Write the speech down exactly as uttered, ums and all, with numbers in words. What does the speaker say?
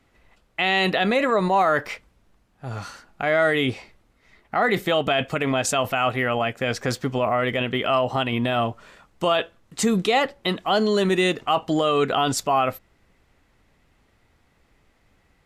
And I made a remark. Ugh, I already, I already feel bad putting myself out here like this because people are already going to be, oh, honey, no. But to get an unlimited upload on Spotify,